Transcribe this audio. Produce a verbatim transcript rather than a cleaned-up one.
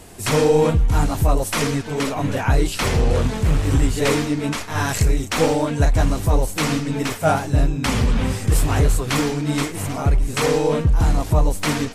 زون انا فلسطيني طول عمري عايش هون، انت اللي جايلي من اخر الكون، لك انا الفلسطيني من الفاء للنون. اسمع يا صهيوني اسمع ركزون، انا فلسطيني